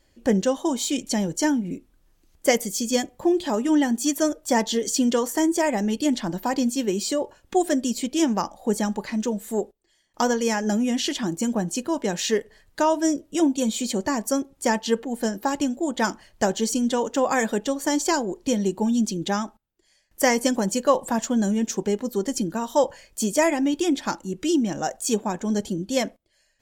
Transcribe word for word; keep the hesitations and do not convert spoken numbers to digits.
本周后续将有降雨。在此期间，空调用量激增，加之新州三家燃煤电厂的发电机维修，部分地区电网或将不堪重负。澳大利亚能源市场监管机构表示，高温用电需求大增，加之部分发电故障，导致新州周二和周三下午电力供应紧张。在监管机构发出能源储备不足的警告后，几家燃煤电厂已避免了计划中的停电。